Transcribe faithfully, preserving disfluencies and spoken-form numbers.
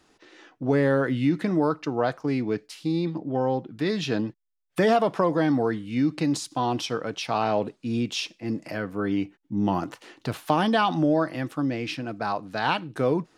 where you can work directly with Team World Vision. They have a program where you can sponsor a child each and every month. To find out more information about that, go